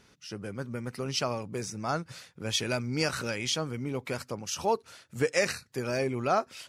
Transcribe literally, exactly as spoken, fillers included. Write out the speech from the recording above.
שבאמת באמת לא נשאר הרבה זמן, והשאלה מי אחראי שם ומי לוקח את המושכות, ואיך תראה הילולה,